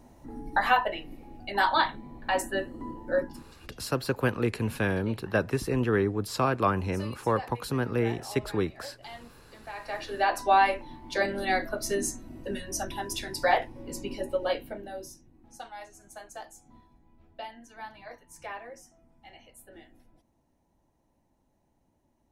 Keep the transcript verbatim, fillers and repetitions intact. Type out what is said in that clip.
are happening in that line as the Earth subsequently confirmed that this injury would sideline him so for approximately six weeks. And in fact, actually, that's why during lunar eclipses, the moon sometimes turns red, is because the light from those sunrises and sunsets bends around the Earth, it scatters, and it hits the moon.